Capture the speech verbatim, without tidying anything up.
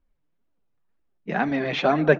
يا عم ماشي، عندك